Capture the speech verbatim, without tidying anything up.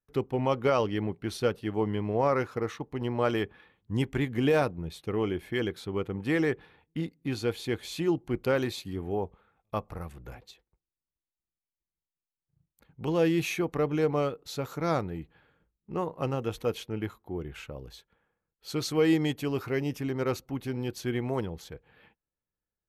кто помогал ему писать его мемуары, хорошо понимали неприглядность роли Феликса в этом деле и изо всех сил пытались его оправдать. Была еще проблема с охраной, но она достаточно легко решалась. Со своими телохранителями Распутин не церемонился.